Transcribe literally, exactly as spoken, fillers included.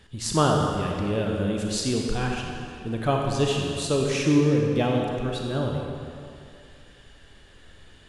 He smiled at the idea of any facile passion in the composition of so sure and gallant a personality.